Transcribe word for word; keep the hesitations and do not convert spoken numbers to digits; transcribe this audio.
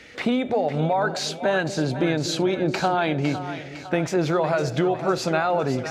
People, Mark Spence is being sweet and kind. He thinks Israel has dual personality.